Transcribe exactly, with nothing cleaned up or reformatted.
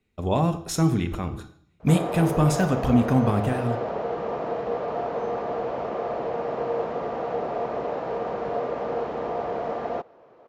avoir sans vous les prendre. Mais quand vous pensez à votre premier compte bancaire, là,